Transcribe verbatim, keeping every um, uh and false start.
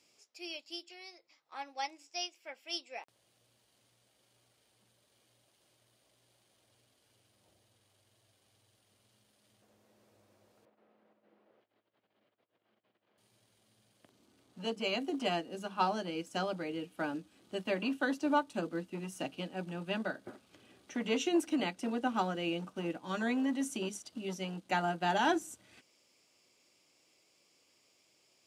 to your teachers on Wednesdays for free dress. The Day of the Dead is a holiday celebrated from the thirty-first of October through the second of November. Traditions connected with the holiday include honoring the deceased using calaveras,